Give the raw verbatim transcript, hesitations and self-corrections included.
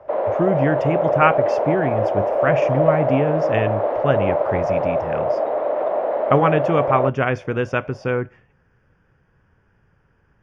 Improve your tabletop experience with fresh new ideas and plenty of crazy details. I wanted to apologize for this episode.